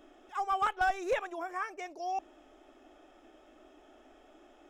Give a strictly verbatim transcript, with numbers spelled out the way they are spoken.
เอามาวัดเลยเฮียมันอยู่ข้างๆเตียงกู